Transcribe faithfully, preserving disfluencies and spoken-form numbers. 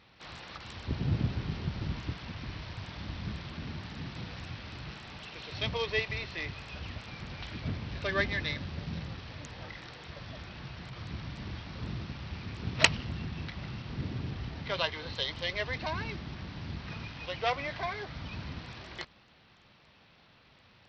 It's as simple as A B C. Just like writing your name. Because I do the same thing every time. It's like driving your car.